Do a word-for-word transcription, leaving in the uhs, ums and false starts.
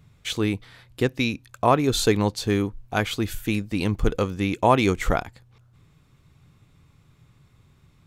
actually get the audio signal to actually feed the input of the audio track.